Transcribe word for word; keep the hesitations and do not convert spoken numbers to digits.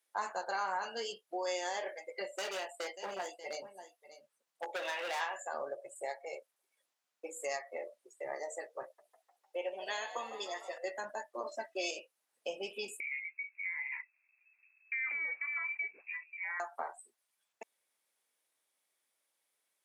a estar trabajando y pueda de repente crecer y hacer pues, la diferencia, la diferencia. O quemar grasa o lo que sea que, que sea que, que se vaya a hacer pues. Pero es una combinación de tantas cosas que es difícil. Fácil.